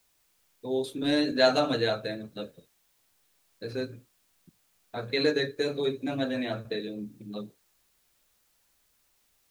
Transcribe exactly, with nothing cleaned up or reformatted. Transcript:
तो उसमें ज्यादा मजे आते हैं, मतलब जैसे अकेले देखते हैं तो इतने मजे नहीं आते जो मतलब।